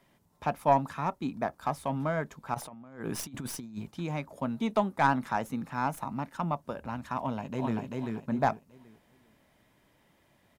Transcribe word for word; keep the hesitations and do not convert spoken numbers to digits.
แพลตฟอร์มค้าปลีกแบบ customer to customer หรือ ซี ทู ซี ที่ให้คนที่ต้องการขายสินค้าสามารถเข้ามาเปิดร้านค้าออนไลน์ได้เลยได้เลยเหมือนแบบ